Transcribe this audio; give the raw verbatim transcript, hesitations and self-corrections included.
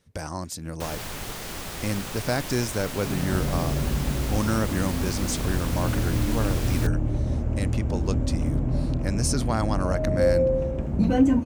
balance in your life. And the fact is that whether you're uh, owner of your own business or you're a marketer, you are a leader and people look to you. And this is why I want to recommend